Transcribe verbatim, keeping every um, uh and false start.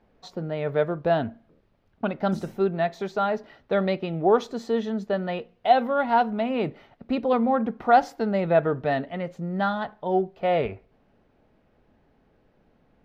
than they have ever been. When it comes to food and exercise, they're making worse decisions than they ever have made. People are more depressed than they've ever been, and it's not okay.